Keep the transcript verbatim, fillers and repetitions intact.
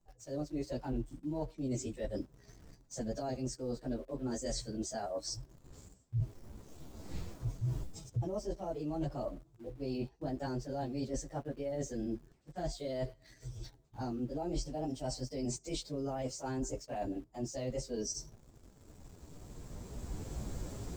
So they want to move to a kind of more community-driven. So the diving schools kind of organise this for themselves. And also as part of eMonocom, we went down to Lyme Regis a couple of years, and the first year, um, the Lyme Regis Development Trust was doing this digital life science experiment. And so this was